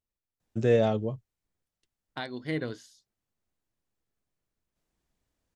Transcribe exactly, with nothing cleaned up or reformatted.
De agua. Agujeros.